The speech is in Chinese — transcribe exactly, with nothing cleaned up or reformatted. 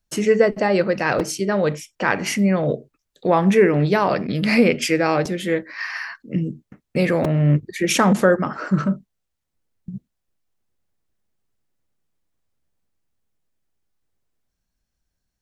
其实在家也会打游戏，但我打的是那种王者荣耀，你应该也知道，就是嗯那种就是上分儿嘛。